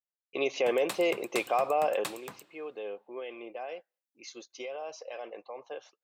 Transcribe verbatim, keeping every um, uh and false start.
Inicialmente integraba el municipio de Hueneme y sus tierras eran entonces